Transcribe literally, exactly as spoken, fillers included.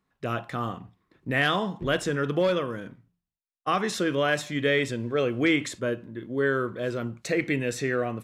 dot com. Now, let's enter the boiler room. Obviously, the last few days and really weeks, but we're, as I'm taping this here on the